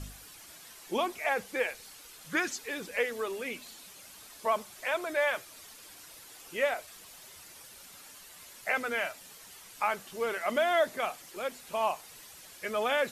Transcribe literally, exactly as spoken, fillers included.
Look at this. This is a release from Eminem. Yes, Eminem on Twitter. America, let's talk. In the last